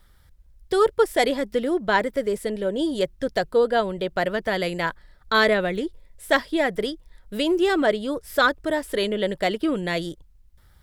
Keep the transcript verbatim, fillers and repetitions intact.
తూర్పు సరిహద్దులు భారతదేశంలోని ఎత్తు తక్కువగా ఉండే పర్వతాలైన ఆరావళి, సహ్యాద్రి, వింధ్య మరియు సాత్పురా శ్రేణులను కలిగి ఉన్నాయి.